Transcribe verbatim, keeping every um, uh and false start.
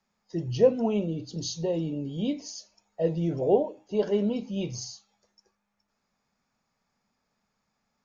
Teǧǧam win yettmeslayen yid-s ad yebɣu tiɣimit yid-s.